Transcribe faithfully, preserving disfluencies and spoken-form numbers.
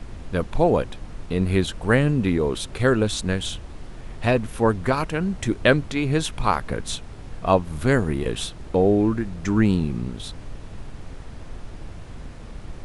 The poet, in his grandiose carelessness, had forgotten to empty his pockets of various old dreams.